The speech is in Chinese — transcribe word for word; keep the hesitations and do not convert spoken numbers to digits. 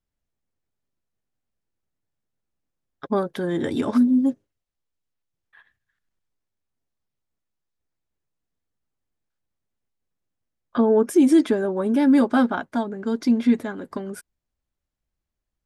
哦，对对对，有。呃，我自己是觉得我应该没有办法到能够进去这样的公司。